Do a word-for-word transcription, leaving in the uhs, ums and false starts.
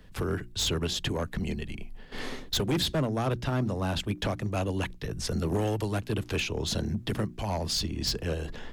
for service to our community. So we've spent a lot of time the last week talking about electeds and the role of elected officials and different policies, uh,